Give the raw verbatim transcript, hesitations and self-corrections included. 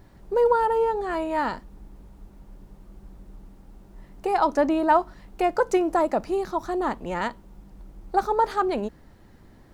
ไม่ว่าได้ยังไงอ่ะแกออกจะดีแล้วแกก็จริงใจกับพี่เขาขนาดเนี้ยแล้วเขามาทำอย่างนี้